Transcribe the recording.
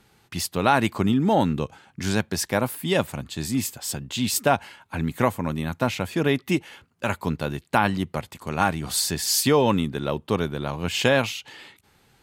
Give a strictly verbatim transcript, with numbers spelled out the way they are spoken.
epistolari con il mondo. Giuseppe Scaraffia, francesista, saggista, al microfono di Natascia Fioretti, racconta dettagli, particolari, ossessioni dell'autore della Recherche